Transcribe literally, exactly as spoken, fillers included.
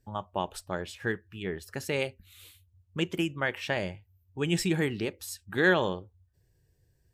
mga pop stars, her peers. Kasi may trademark siya eh. When you see her lips, girl,